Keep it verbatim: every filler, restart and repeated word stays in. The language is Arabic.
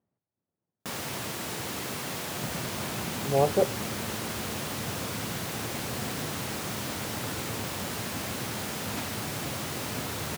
موافق.